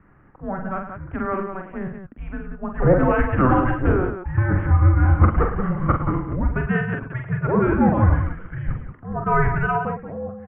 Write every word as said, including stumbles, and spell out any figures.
Or not get rid of my kids, even when they feel like they wanted to. But then just because of this, well, no, even then I was like,